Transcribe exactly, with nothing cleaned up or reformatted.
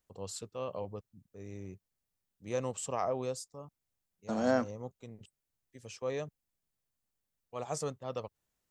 متوسطة أو بت... بي- بينمو بسرعة قوي يا اسطى. تمام. يعني ممكن خفيفة شوية، وعلى حسب أنت هدفك